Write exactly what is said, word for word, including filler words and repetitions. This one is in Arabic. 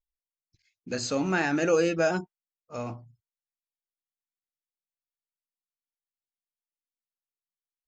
بس هم يعملوا ايه بقى؟ اه.